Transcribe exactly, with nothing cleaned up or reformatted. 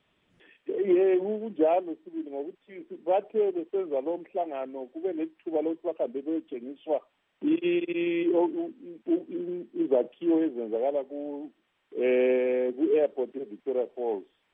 yebo kunjalo sibili ngokuthi bathe besenza lo mhlangano kube nethuba lokuthi bahambe beyotshengiswa izakhiwo ezenzakala ku eh ku-airport eVictoria Falls